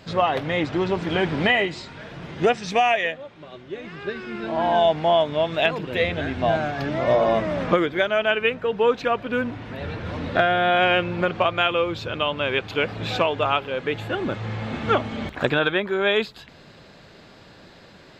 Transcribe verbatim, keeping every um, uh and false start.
Zwaai, Mees, doe alsof je leuk vindt. Mees, doe even zwaaien. Oh man, wat een entertainer die man. Oh. Maar goed, we gaan nu naar de winkel, boodschappen doen. Uh, met een paar mellows en dan uh, weer terug. Dus ik zal daar uh, een beetje filmen. Ja. Lekker naar de winkel geweest.